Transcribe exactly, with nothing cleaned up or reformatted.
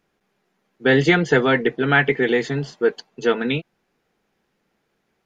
Belgium severed diplomatic relations with Germany.